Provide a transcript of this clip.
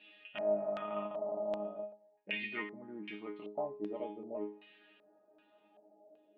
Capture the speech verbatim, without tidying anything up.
гідроакумулюючих електростанцій зараз зимою